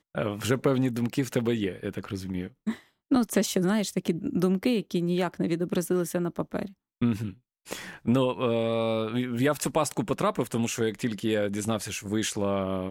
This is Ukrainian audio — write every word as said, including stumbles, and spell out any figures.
Вже певні думки в тебе є, я так розумію. Ну, це ще, знаєш, такі думки, які ніяк не відобразилися на папері. Угу. Ну, е- я в цю пастку потрапив, тому що як тільки я дізнався, що вийшла